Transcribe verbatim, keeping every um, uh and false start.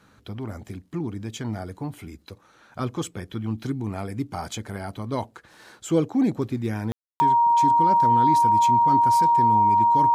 durante il pluridecennale conflitto al cospetto di un tribunale di pace creato ad hoc. Su alcuni quotidiani è circolata una lista di cinquantasette nomi di corpi